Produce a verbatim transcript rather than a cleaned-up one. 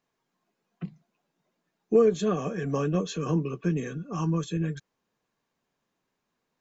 Words are, in my not-so-humble opinion, almost inexhaustible.